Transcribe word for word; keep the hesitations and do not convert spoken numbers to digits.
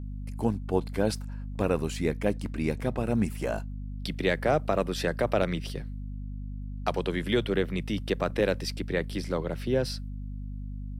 Podcast Παραδοσιακά Κυπριακά Παραμύθια. Κυπριακά Παραδοσιακά Παραμύθια. Από το βιβλίο του ερευνητή και πατέρα της Κυπριακής Λαογραφίας,